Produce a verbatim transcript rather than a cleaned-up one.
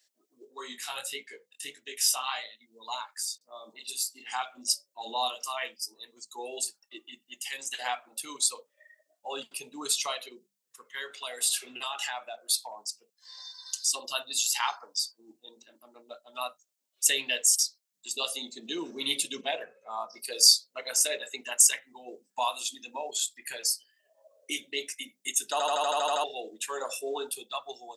where you kind of take a, take a big sigh and you relax. Um, it just, it happens a lot of times. And, and with goals, it, it, it tends to happen too. So all you can do is try to prepare players to not have that response. But sometimes it just happens. And, and I'm, not, I'm not saying that's, there's nothing you can do. We need to do better uh, because, like I said, I think that second goal bothers me the most because it makes it, it's a double, double hole. We turn a hole into a double hole